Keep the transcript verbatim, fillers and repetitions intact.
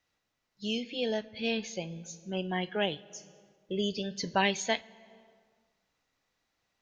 Uvular piercings may migrate, leading to bisect.